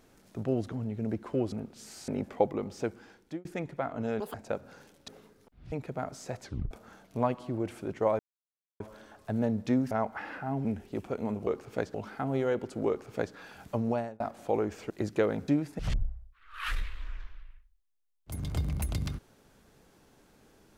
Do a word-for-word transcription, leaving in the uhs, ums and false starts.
the ball's gone, you're going to be causing any problems. So do think about an early setup. Think about setting up like you would for the drive, and then do about how you're putting on the work the face, or how you're able to work the face, and where that follow through is going. Do think